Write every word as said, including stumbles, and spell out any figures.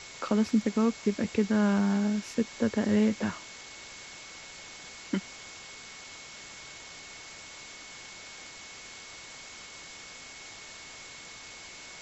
خلاص انت جاوبت، يبقى كده ستة تلاتة.